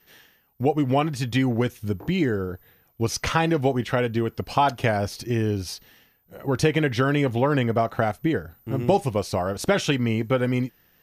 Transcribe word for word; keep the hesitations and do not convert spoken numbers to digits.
what we wanted to do with the beer was kind of what we try to do with the podcast is we're taking a journey of learning about craft beer. Mm-hmm. Both of us are, especially me. But I mean,